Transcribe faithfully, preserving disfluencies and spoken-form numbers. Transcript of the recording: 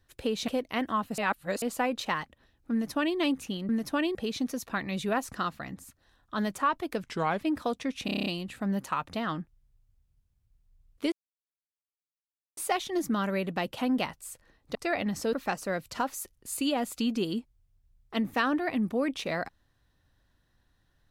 patient kit and officer offers a side chat from the twenty nineteen from the twenty Patients as Partners U S Conference on the topic of driving culture change from the top down. This session is moderated by Ken Getz, Doctor and Associate Professor of Tufts C S D D and founder and board chair